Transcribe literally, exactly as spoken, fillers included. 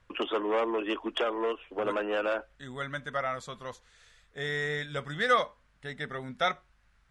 Mucho saludarlos y escucharlos. Buena bueno, mañana. Igualmente para nosotros. Eh, lo primero que hay que preguntar,